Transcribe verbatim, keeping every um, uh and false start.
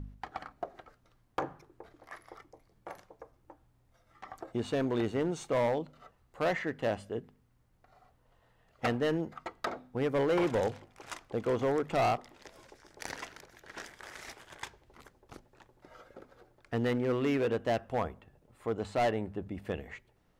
The assembly is installed, pressure tested, and then we have a label that goes over top, and then you'll leave it at that point for the siding to be finished.